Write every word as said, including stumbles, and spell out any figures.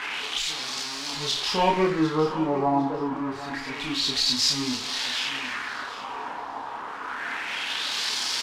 was probably written around eighteen sixty-two sixty-three.